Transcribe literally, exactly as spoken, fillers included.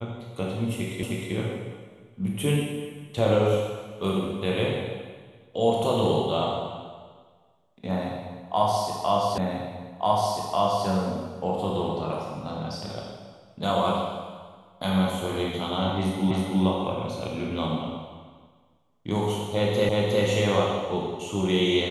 Bak dikkatimi çekiyor. çekiyor. Bütün terör örgütleri Orta Doğu'da, yani Asya, Asya, yani Asya, Asya'nın Orta Doğu tarafında mesela ne var? Hemen söyleyeyim sana. Hizbullah, Hizbullah var mesela Lübnan'da. Yoksa H T H T şey var, bu Suriye'yi